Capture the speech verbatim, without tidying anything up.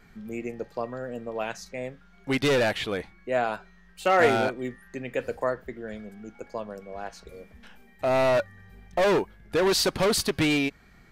meeting the plumber in the last game? We did, actually. Yeah. Sorry, uh, we didn't get the Quark figurine and meet the plumber in the last game. Uh, oh, there was supposed to be